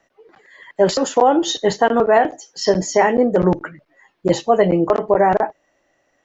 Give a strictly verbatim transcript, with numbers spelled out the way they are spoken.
Els seus fons estan oberts sense ànim de lucre i es poden incorporar